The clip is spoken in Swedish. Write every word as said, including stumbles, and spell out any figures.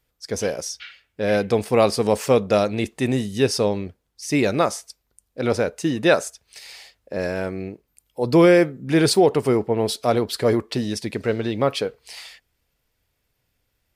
ska sägas. De får alltså vara födda nittionio som senast. Eller vad säger jag, tidigast. Um, och då är, blir det svårt att få ihop om de allihop ska ha gjort tio stycken Premier League-matcher.